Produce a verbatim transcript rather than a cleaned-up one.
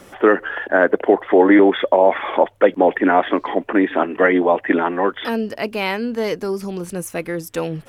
They're uh, the portfolios of, of big multinational companies and very wealthy landlords. And again, the, those homelessness figures don't